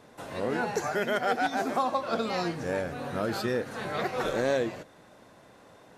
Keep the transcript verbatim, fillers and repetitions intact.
Yeah, no shit. Hey.